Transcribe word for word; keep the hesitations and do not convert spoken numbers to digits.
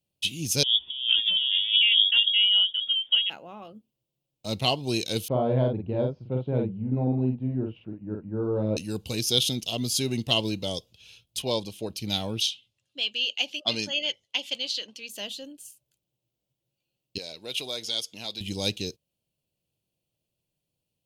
Jesus. That long. I probably, if I had to guess, especially how you normally do your your your uh, your play sessions, I'm assuming probably about twelve to fourteen hours. Maybe. I think I, I mean, played it. I finished it in three sessions. Yeah, Retrolag's asking, how did you like it?